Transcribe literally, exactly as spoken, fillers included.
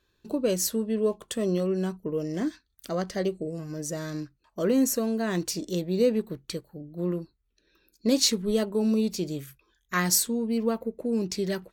Enkuba esuubirwa okutonnya olunaku lwonna awatali kuwummuzaamu olw'ensonga nti ebire bikutte ku ggulu ne kibuyaga omuyitirivu asuubirwa kukuntira